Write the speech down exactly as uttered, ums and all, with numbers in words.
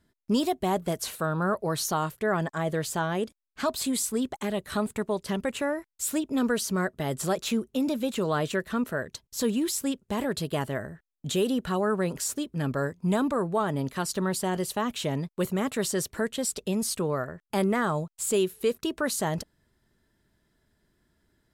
Need a bed that's firmer or softer on either side? Helps you sleep at a comfortable temperature? Sleep Number Smart Beds let you individualize your comfort, so you sleep better together. J D Power ranks Sleep Number number one in customer satisfaction with mattresses purchased in-store. And now, save fifty percent